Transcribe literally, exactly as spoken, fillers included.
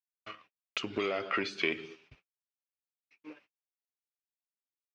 Tubular cristae.